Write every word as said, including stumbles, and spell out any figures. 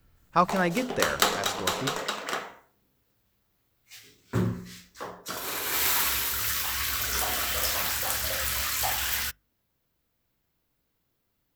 How can I get there? Asked Dorothy.